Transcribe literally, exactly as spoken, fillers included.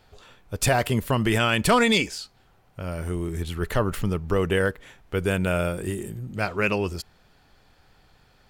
attacking from behind Tony Nese, uh, who has recovered from the bro Derek. But then uh, he, Matt Riddle with his